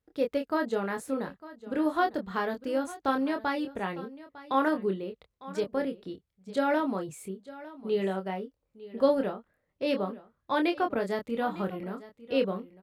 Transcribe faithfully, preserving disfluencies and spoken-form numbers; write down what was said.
କେତେକ ଜଣାଶୁଣା ବୃହତ୍ ଭାରତୀୟ ସ୍ତନ୍ୟପାୟୀ ପ୍ରାଣୀ ଅଣଗୁଲେଟ୍, ଯେପରିକି ଜଳ ମଇଁଷି, ନୀଳଗାଈ, ଗୌର ଏବଂ ଅନେକ ପ୍ରଜାତିର ହରିଣ ଏବଂ